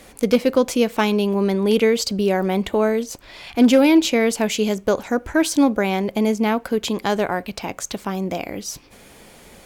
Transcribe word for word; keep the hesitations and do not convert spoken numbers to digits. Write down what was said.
the difficulty of finding women leaders to be our mentors, and Joanne shares how she has built her personal brand and is now coaching other architects to find theirs.